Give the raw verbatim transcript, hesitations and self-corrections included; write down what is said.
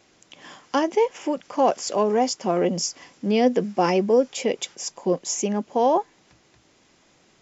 are there food courts or restaurants near the Bible Church Singapore